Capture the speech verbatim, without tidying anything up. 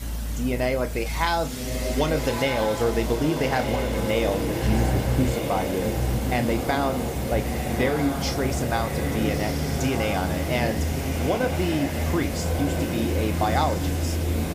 D N A. Like, they have one of the nails, or they believe they have one of the nails that Jesus was crucified with, and they found, like, very trace amounts of D N A, D N A on it. And one of the priests used to be a biologist,